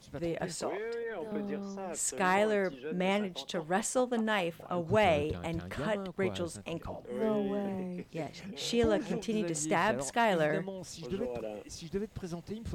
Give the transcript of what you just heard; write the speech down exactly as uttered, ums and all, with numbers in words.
the assault. Oui, oui, on peut dire ça, Skyler managed to wrestle the knife away and cut Rachel's ankle. No way. Yes. Sheila continued to stab Skyler. Si je devais te présenter,